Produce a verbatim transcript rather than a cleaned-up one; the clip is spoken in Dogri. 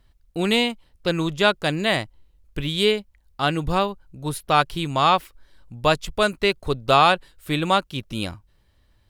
उ'नें तनुजा कन्नै प्रिय, अनुभव, गुस्ताखी माफ, बचपन ते खुद्दार फिल्मां कीतियां।